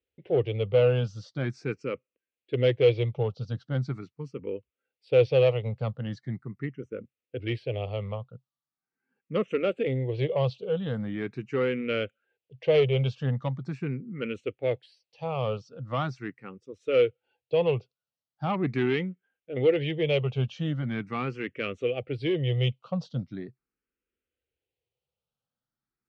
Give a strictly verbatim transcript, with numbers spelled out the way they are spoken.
import and the barriers the state sets up to make those imports as expensive as possible so South African companies can compete with them, at least in our home market. Not for nothing was he asked earlier in the year to join uh, the Trade, Industry and Competition Minister Parks Towers Advisory Council. So, Donald, how are we doing and what have you been able to achieve in the Advisory Council? I presume you meet constantly.